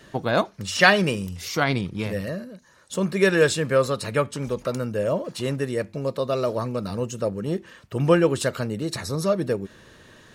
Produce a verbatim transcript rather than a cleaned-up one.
볼까요? Shiny. Shiny. 예. 네. 손뜨개를 열심히 배워서 자격증도 땄는데요. 지인들이 예쁜 거 떠달라고 한 거 나눠주다 보니 돈 벌려고 시작한 일이 자선사업이 되고